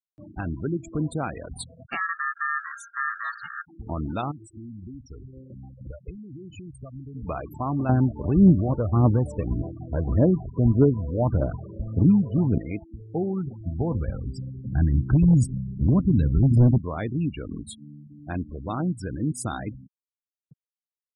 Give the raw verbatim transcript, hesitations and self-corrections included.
and village panchayats. On large-scale basis, the innovations submitted by farmland rainwater harvesting has helped conserve water, rejuvenate old borewells, and increase water levels in the dry regions, and provides an insight